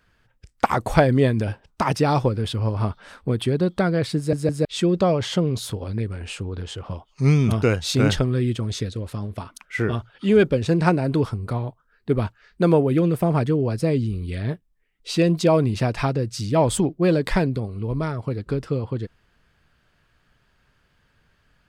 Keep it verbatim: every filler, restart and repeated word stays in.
大块面的大家伙的时候哈，我觉得大概是在在在修道圣所那本书的时候，嗯，啊、对，形成了一种写作方法，是啊，因为本身它难度很高，对吧？那么我用的方法就我在引言，先教你一下它的几要素，为了看懂罗曼或者哥特或者